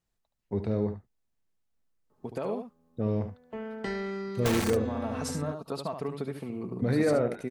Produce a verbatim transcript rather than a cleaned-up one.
اوتاوا. اوتاوا. اه. طيب بس يلا. ما انا حاسس ان انا كنت بسمع تورونتو دي في ما هي المسلسلات كتير.